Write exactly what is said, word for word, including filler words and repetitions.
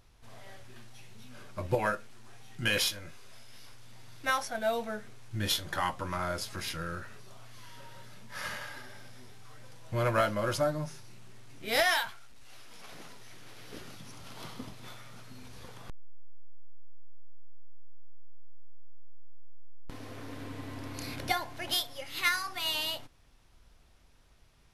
Abort mission. Mouse hunt over. Mission compromised for sure. Want to ride motorcycles? Yeah. Don't forget your helmet.